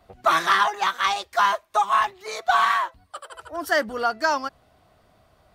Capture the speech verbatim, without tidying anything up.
Pakaw na kay ko, tukod di ba? Unsay bulaga nga